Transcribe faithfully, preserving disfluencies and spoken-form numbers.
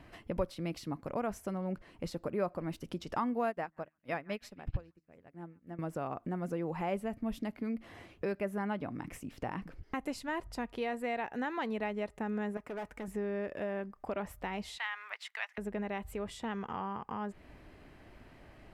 ja bocsi, mégsem, akkor orosz tanulunk, és akkor jó, akkor most egy kicsit angol, de akkor jaj, mégsem, mert politikailag nem, nem, az a, nem az a jó helyzet most nekünk. Ők ezzel nagyon megszívták. Hát és már csak ki azért nem annyira egyértelmű ez a következő korosztály sem, vagy következő generáció sem az